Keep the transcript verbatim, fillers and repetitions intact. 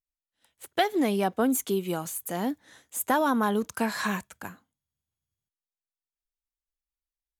W pewnej japońskiej wiosce stała malutka chatka.